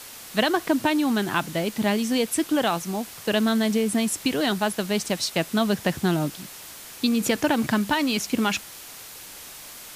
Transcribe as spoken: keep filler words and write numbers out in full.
W ramach kampanii Women Update realizuję cykl rozmów, które mam nadzieję zainspirują Was do wejścia w świat nowych technologii. Inicjatorem kampanii jest firma